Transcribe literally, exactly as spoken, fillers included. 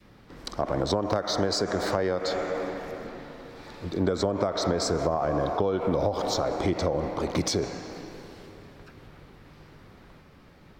habe eine Sonntagsmesse gefeiert und in der Sonntagsmesse war eine goldene Hochzeit, Peter und Brigitte.